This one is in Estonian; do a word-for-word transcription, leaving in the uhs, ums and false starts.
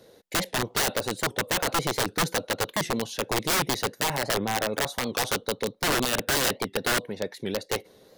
Keskpank teatas, et suhtub väga tõsiselt tõstatatud küsimusse, kuid leidis, et vähesel määral rasva on kasutatud põllumeerpelletite tootmiseks, millest tehti